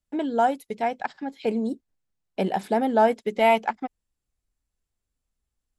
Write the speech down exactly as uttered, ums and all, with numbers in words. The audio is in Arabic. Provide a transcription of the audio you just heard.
اللايت بتاعت احمد حلمي، الافلام اللايت بتاعت احمد